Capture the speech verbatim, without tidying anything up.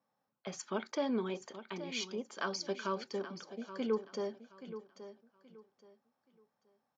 Es folgte erneut eine stets ausverkaufte und hochgelobte